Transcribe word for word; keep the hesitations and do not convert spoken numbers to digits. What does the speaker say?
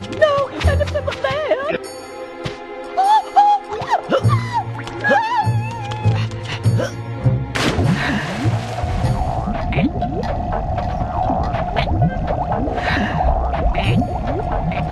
No, hanap na bakla.